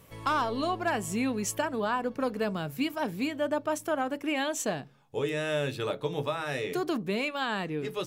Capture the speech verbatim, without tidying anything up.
Alô Brasil, está no ar o programa Viva a Vida da Pastoral da Criança. Oi, Ângela, como vai? Tudo bem, Mário. E você?